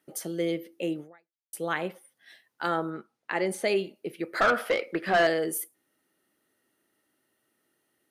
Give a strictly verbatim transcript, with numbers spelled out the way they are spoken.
to live a righteous life. Um, I didn't say if you're perfect, because